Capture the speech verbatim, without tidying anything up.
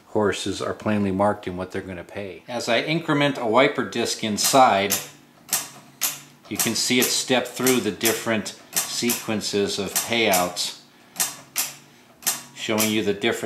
horses are plainly marked in what they're going to pay. As I increment a wiper disc inside, you can see it step through the different sequences of payouts, showing you the different